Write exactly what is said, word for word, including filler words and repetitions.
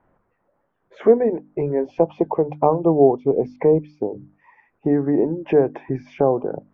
Swimming in a subsequent underwater escape scene, he re-injured his shoulder.